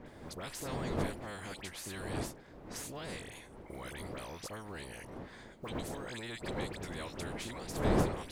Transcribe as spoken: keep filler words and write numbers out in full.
best-selling vampire hunter series, Slay. Wedding bells are ringing. But before Anita can make it to the altar, she must face an